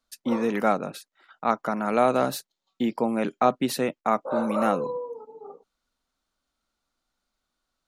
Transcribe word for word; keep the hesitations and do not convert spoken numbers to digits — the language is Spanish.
y delgadas, acanaladas y con el ápice acuminado.